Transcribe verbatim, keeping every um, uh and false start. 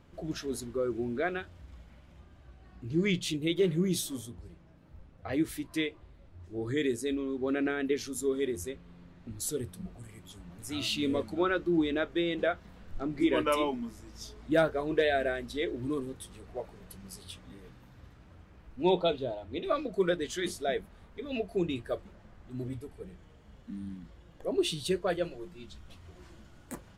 ku bushobozi bwawe bungana ntiwice intege ntiwisuzugure ayo ufite wohereze n'ubona nande ejo uzohereze umusore tumugurire ibyuma nzishima kubona duhuye na Benda ambwira ati ya gahunda yarangiye ubu none tugiye kubakubita umuziki mwoka byara mwe niba mukunda The Choice Live niba mukunda ikapu ni mu bidukorera bamushikiye kwajya mu D J